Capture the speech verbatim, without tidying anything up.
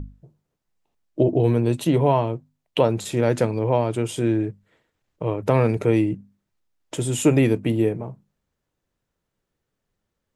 我我们的计划短期来讲的话，就是呃，当然可以，就是顺利的毕业嘛。